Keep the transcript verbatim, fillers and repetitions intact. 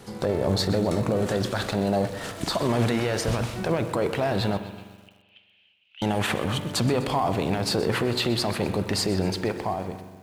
They obviously they want the glory days back, and you know, Tottenham over the years they've had they've had great players, you know. You know, for, to be a part of it, you know, to, if we achieve something good this season, to be a part of it.